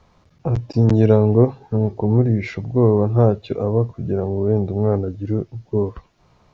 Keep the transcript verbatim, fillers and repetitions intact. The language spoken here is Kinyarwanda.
Ati “Ngira ngo ni ukumurisha ubwoba ntacyo aba kugira ngo wenda umwana agire ubwoba.